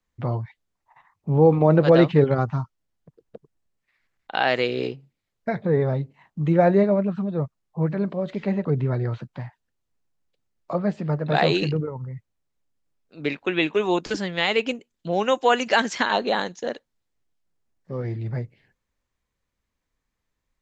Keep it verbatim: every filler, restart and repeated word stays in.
बताओ। वो मोनोपोली बताओ। खेल रहा था। अरे। अरे भाई, दिवालिया का मतलब समझ रहे हो? होटल में पहुंच के कैसे कोई दिवालिया हो सकता है? ऑब्वियस सी बात है, पैसे उसके भाई डूबे होंगे। बिल्कुल बिल्कुल, वो तो समझ में आया, लेकिन मोनोपोली कहाँ से आ गया आंसर? कोई नहीं भाई।